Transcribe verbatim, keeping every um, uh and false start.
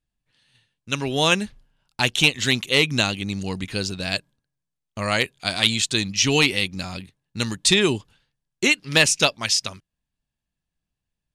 Number one, I can't drink eggnog anymore because of that. All right? I, I used to enjoy eggnog. Number two, it messed up my stomach.